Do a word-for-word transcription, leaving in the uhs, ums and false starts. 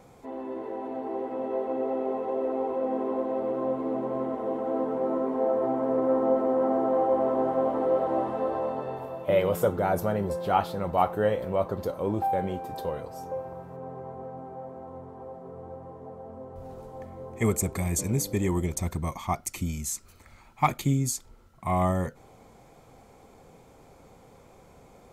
Hey, what's up guys? My name is Josh Enobakure and welcome to Olufemi Tutorials. Hey, what's up guys? In this video we're going to talk about hotkeys. Hotkeys are